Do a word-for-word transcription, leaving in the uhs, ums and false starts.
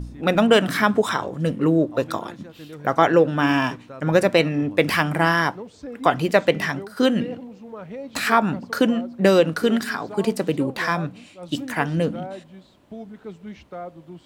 มันต้องเดินข้ามภูเขาหนึ่งลูกไปก่อนแล้วก็ลงมาแล้วมันก็จะเป็นเป็นทางราบก่อนที่จะเป็นทางขึ้นถ้ำขึ้นเดินขึ้นเขาเพื่อที่จะไปดูถ้ำอีกครั้งหนึ่ง